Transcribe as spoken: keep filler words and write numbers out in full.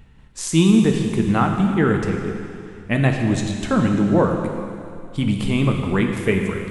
Seeing that he could not be irritated, and that he was determined to work, he became a great favorite.